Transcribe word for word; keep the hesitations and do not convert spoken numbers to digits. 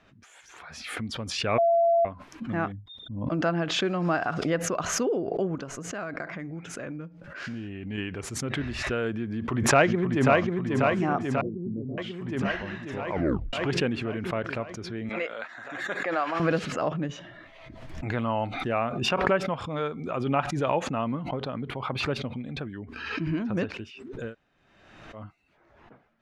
weiß ich, fünfundzwanzig Jahre. Ja. ja. Und dann halt schön nochmal, ach, jetzt so, ach so, oh, das ist ja gar kein gutes Ende. Nee, nee, das ist natürlich, äh, die, die Polizei gewinnt immer. Die Polizei gewinnt immer. Spricht ja nicht über den Fight Club, deswegen. Nee. Genau, machen wir das jetzt auch nicht. Genau, ja. Ich habe gleich noch, also nach dieser Aufnahme, heute am Mittwoch, habe ich gleich noch ein Interview. Mhm, tatsächlich. Mit? Äh,